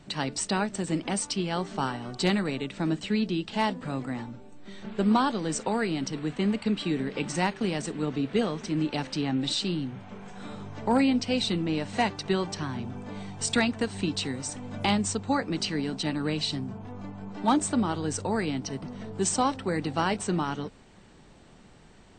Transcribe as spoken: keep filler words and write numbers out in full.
Type starts as an S T L file generated from a three D C A D program. The model is oriented within the computer exactly as it will be built in the F D M machine. Orientation may affect build time, strength of features, and support material generation. Once the model is oriented, the software divides the model